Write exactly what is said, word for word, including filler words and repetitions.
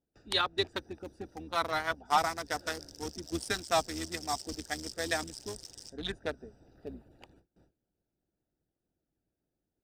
ये आप देख सकते कब से फुंकार रहा है, बाहर आना चाहता है, बहुत ही गुस्से में सांप है। ये भी हम आपको दिखाएंगे, पहले हम इसको रिलीज करते हैं। चलिए